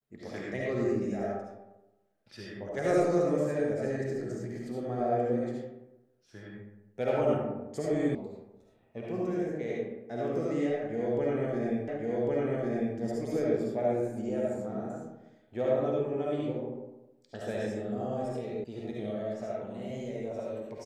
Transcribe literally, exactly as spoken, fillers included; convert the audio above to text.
y porque tengo dignidad. Sí. Porque esas cosas no se deben hacer, esto que estuvo mal haberlo hecho. Sí. Pero bueno, son muy locos. El punto es que al otro día, yo, bueno, no me yo, bueno, no me en el transcurso de los pares días, semanas, yo hablando con un amigo, está diciendo, no, es que fíjate que me voy a casar con ella, y vas a ver, porque